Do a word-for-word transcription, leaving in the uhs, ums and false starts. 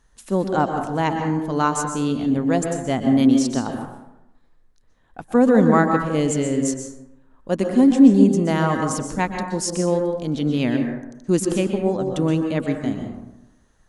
filled up with Latin, philosophy, and the rest of that ninny stuff. A further remark of his is, what the country needs now is a practical, skilled engineer who is capable of doing everything.